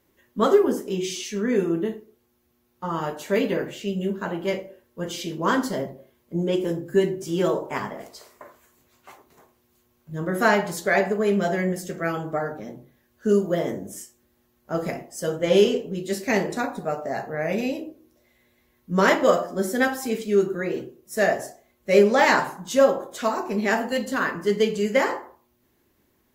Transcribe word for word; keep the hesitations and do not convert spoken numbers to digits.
Mother was a shrewd uh, trader. She knew how to get what she wanted and make a good deal at it. Number five, describe the way Mother and Mister Brown bargain. Who wins? Okay, so they, we just kind of talked about that, right? My book, listen up, see if you agree, says, they laugh, joke, talk, and have a good time. Did they do that?